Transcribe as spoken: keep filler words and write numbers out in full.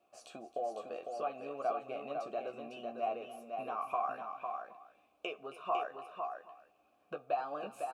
to all of it. So I knew what I was getting into. That doesn't mean that it's not hard. It was hard. It was hard. The balance